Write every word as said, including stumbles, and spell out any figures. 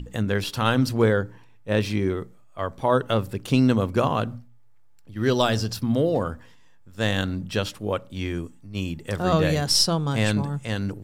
And there's times where, as you are part of the kingdom of God, you realize it's more than just what you need every oh, day. Oh, yes, so much and, more. And